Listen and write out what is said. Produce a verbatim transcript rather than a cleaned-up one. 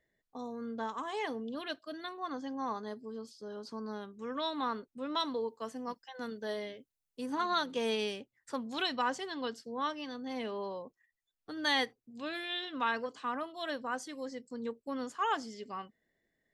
어, 근데 아예 음료를 끊는 거는 생각 안 해보셨어요? 저는 물로만, 물만 먹을까 생각했는데, 음, 이상하게, 전 물을 마시는 걸 좋아하기는 해요. 근데 물 말고 다른 거를 마시고 싶은 욕구는 사라지지가 않.